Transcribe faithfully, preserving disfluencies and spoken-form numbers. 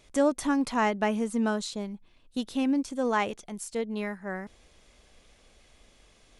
Still tongue-tied by his emotion, he came into the light and stood near her.